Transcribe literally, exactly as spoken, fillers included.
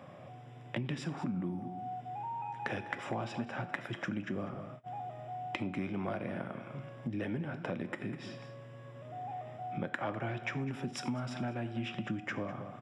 እንደ ሰው ሁሉ ከቅፏ ስለታቀፈችው ልጇ ድንግል ማርያም ለምን አታለቅስ? መቃብራቸውን ፈጽማ ስላላየሽ ልጆቿ